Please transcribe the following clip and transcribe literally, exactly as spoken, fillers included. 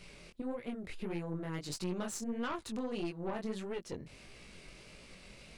Your Imperial Majesty must not believe what is written.